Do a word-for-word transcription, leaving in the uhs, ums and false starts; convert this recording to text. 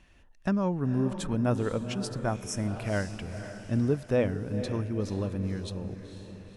Emo removed to another of just about the same character, and lived there until he was eleven years old.